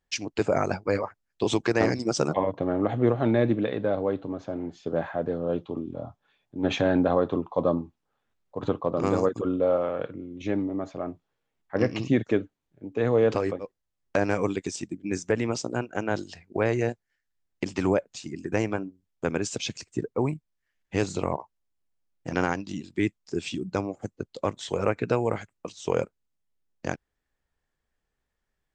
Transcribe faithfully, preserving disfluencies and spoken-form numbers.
مش متفقه على هوايه واحده، تقصد كده تمام. يعني مثلا؟ اه تمام، الواحد بيروح النادي بيلاقي ده هوايته مثلا السباحة، ده هوايته ال- النشان، ده هوايته القدم، كرة القدم، ده اه. هوايته ال- الجيم مثلا، م- حاجات م. كتير كده. انت ايه هواياتك طيب، طيب؟ انا اقول لك يا سيدي، بالنسبه لي مثلا انا الهوايه اللي دلوقتي اللي دايما بمارسها بشكل كتير قوي هي الزراعه. يعني انا عندي البيت في قدامه حته ارض صغيره كده، وراحت ارض صغيره يعني.